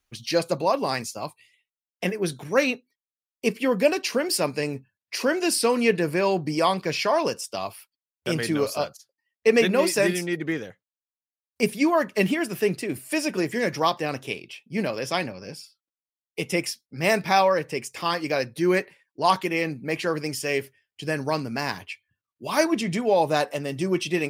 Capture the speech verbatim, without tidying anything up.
was just the bloodline stuff. And it was great. If you're going to trim something, trim the Sonya Deville, Bianca, Charlotte stuff that into made no a, sense. It made didn't no need, sense. Didn't need to be there. If you are, and here's the thing too, physically, if you're going to drop down a cage, you know this, I know this. It takes manpower. It takes time. You got to do it, lock it in, make sure everything's safe to then run the match. Why would you do all that and then do what you did in